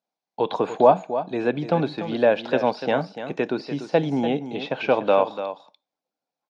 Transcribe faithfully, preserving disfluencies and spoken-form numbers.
Autrefois, les habitants de ce village très ancien étaient aussi saliniers et chercheurs d'or.